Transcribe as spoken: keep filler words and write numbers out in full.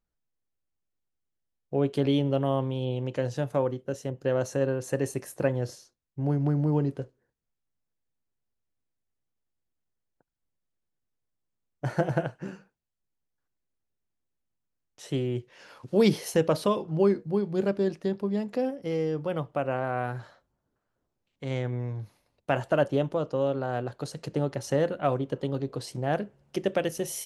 Uy, qué lindo, ¿no? Mi, mi canción favorita siempre va a ser Seres Extraños. Muy, muy, muy bonita. Sí. Uy, se pasó muy, muy, muy rápido el tiempo, Bianca. Eh, bueno, para, em, para estar a tiempo a todas la- las cosas que tengo que hacer, ahorita tengo que cocinar. ¿Qué te parece